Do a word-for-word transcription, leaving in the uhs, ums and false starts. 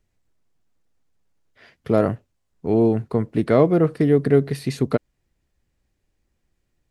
Claro. Uh, complicado, pero es que yo creo que si su